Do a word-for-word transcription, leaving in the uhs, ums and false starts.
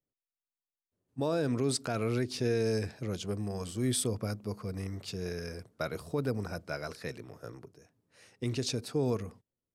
ما امروز قراره که راجع به موضوعی صحبت بکنیم که برای خودمون حداقل خیلی مهم بوده. اینکه چطور